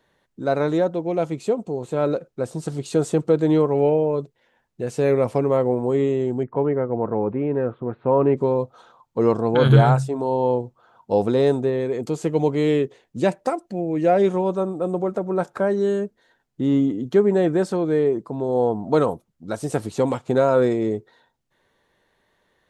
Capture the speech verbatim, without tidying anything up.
la realidad tocó la ficción, pues, o sea, la, la ciencia ficción siempre ha tenido robots, ya sea de una forma como muy, muy cómica, como Robotines, Supersónicos, o los robots de Ujú. Asimov, o Blender. Entonces, como que ya están, pues, ya hay robots dan- dando vueltas por las calles. ¿Y, y qué opináis de eso? De como, bueno, la ciencia ficción más que nada